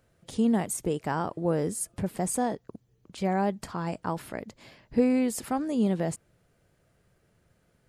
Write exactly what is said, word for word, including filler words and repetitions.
Keynote speaker was Professor Gerard Tai Alfred, who's from the University